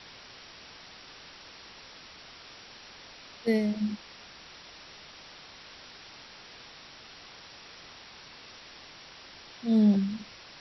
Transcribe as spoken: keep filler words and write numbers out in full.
对。嗯。